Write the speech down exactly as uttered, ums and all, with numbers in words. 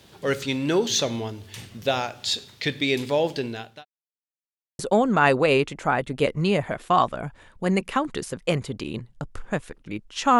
or if you know someone that could be involved in that. that I was on my way to try to get near her father when the Countess of Enterdean, a perfectly charming